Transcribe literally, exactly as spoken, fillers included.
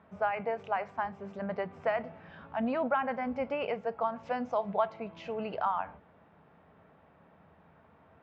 Zydus Lifesciences Limited said, "A new brand identity is the confluence of what we truly are."